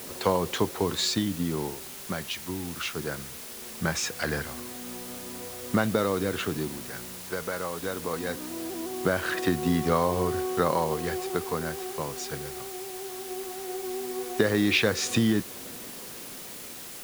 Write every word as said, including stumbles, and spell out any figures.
تا تو پرسیدی و مجبور شدم مسئله را. من برادر شده بودم و برادر باید وقت دیدار رعایت بکند فاصله را. دهه شصتی